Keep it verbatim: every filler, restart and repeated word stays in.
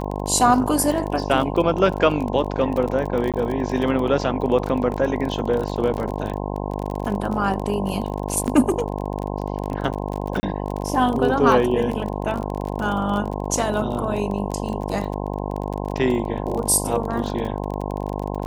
शाम को जरूरत पड़ती शाम को मतलब कम, बहुत कम पड़ता है कभी कभी, इसीलिए मैंने बोला शाम को बहुत कम पड़ता है, लेकिन सुबह सुबह पड़ता है। हम तो मारते ही नहीं है शाम को तो हाथ में नहीं लगता। हाँ चलो कोई नहीं, ठीक है ठीक है, आप पूछिए।